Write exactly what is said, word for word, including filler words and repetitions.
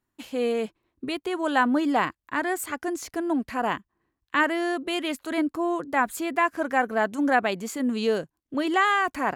हे, बे टेबोलआ मैला आरो साखोन सिखोन नंथारा, आरो बे रेस्टुरेन्टखौ दाबसे दाखोर गारग्रा दुंग्रा बायदिसो नुयो, मैलाथार!